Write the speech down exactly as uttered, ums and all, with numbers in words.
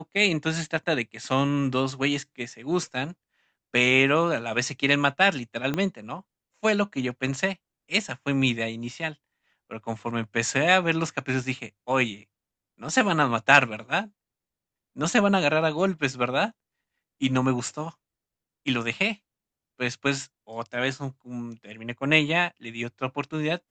Okey, entonces trata de que son dos güeyes que se gustan, pero a la vez se quieren matar, literalmente, ¿no? Fue lo que yo pensé, esa fue mi idea inicial, pero conforme empecé a ver los capítulos dije: "Oye, no se van a matar, ¿verdad? No se van a agarrar a golpes, ¿verdad?". Y no me gustó, y lo dejé. Pero después otra vez un un terminé con ella, le di otra oportunidad